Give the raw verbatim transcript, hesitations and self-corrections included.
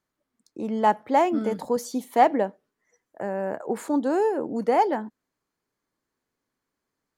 Ils la plaignent mmh. d'être aussi faible, heu, au fond d'eux ou d'elle.